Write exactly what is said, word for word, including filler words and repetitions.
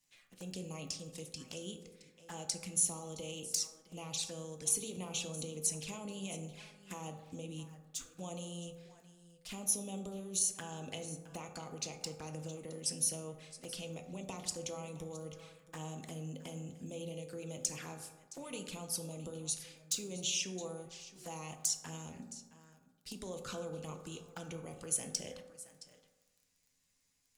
I think in nineteen fifty-eight, uh, to consolidate Nashville, the city of Nashville and Davidson County, and had maybe twenty council members, um, and that got rejected by the voters, and so they came, went back to the drawing board, um, and, and made an agreement to have forty council members to ensure that um, people of color would not be underrepresented.